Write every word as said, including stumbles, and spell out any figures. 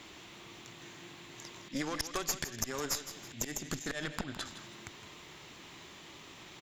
И вот что теперь делать? Дети потеряли пульт.